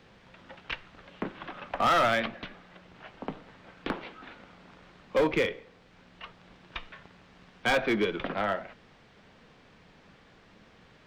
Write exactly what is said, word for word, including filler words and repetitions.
All right. Okay. That's a good one. All right.